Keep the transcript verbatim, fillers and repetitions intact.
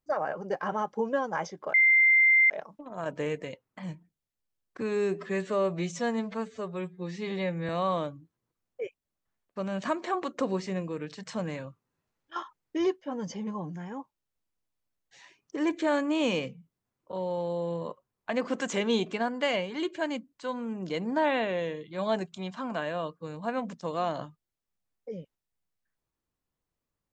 찾아와요. 근데 아마 보면 아실 거예요. 아, 네네. 그, 그래서 미션 임파서블 보시려면 네. 저는 삼 편부터 보시는 거를 추천해요. 일, 이 편은 재미가 없나요? 일, 이 편이, 어, 아니, 그것도 재미있긴 한데, 일, 이 편이 좀 옛날 영화 느낌이 팍 나요. 그 화면부터가. 네.